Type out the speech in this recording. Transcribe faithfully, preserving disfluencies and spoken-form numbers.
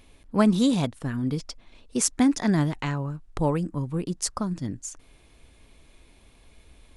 When he had found it, he spent another hour poring over its contents.